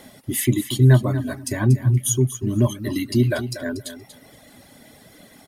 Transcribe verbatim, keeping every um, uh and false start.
Wie viele Kinder beim Laternenumzug nur noch L E D-Laternen?